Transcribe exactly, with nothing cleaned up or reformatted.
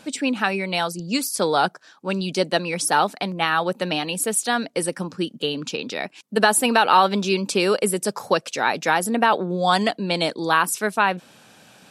between how your nails used to look when you did them yourself and now with the Mani system is a complete game changer. The best thing about Olive and June too is it's a quick dry. Dries in about one minute, lasts for five